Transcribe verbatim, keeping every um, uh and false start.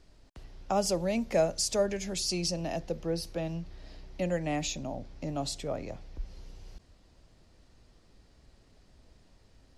Azarenka started her season at the Brisbane International in Australia.